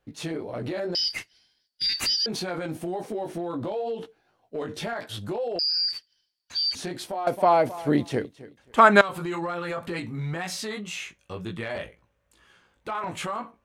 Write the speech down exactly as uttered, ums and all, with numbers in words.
two. Again, seven seven four four four GOLD or text GOLD six five five three two. Time now for the O'Reilly Update message of the day. Donald Trump